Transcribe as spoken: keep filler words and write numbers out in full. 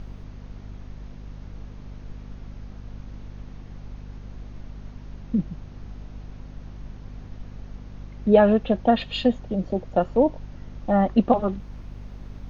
Ja życzę też wszystkim sukcesów i powodzenia